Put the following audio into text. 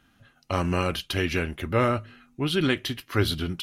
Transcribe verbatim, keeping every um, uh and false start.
Ahmad Tejan Kabbah was elected president